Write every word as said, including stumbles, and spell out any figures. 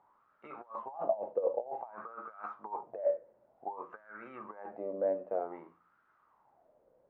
It was one of the old fiberglass boats that were very rudimentary.